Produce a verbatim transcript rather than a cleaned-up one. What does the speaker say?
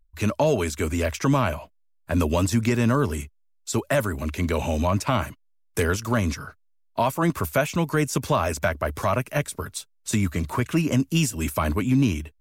can always go the extra mile, and the ones who get in early so everyone can go home on time. There's Grainger, offering professional-grade supplies backed by product experts so you can quickly and easily find what you need.